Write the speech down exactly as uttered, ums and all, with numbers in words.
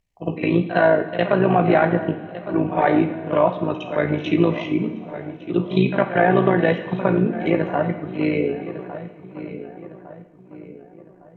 Coloquei, ah, até fazer uma viagem assim, para um país próximo, tipo Argentina ou Chile, do que ir pra praia no Nordeste com a família inteira, sabe? Porque